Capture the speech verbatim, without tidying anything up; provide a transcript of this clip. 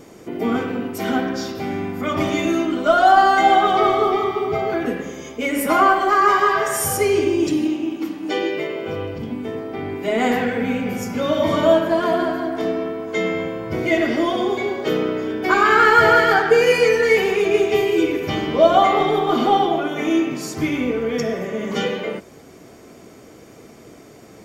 One touch from you, Lord, is all I see. There is no other in whom I believe. Oh, Holy Spirit.